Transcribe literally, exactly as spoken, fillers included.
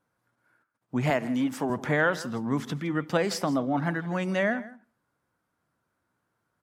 We had a need for repairs of the roof to be replaced on the one hundred wing there.